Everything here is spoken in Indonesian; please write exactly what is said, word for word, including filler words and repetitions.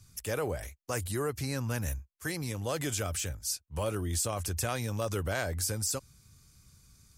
Getaway, like European linen, premium luggage options, buttery soft Italian leather bags, and so